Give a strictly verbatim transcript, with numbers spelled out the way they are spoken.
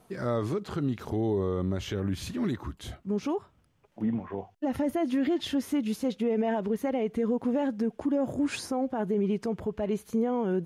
À votre micro, euh, ma chère Lucie, on l'écoute. Bonjour. Oui, bonjour. La façade du rez-de-chaussée du siège du M R à Bruxelles a été recouverte de couleur rouge sang par des militants pro-palestiniens euh,